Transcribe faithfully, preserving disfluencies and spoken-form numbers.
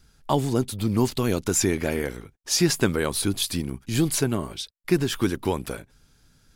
Ao volante do novo Toyota C H R. Se esse também é o seu destino, junte-se a nós. Cada escolha conta.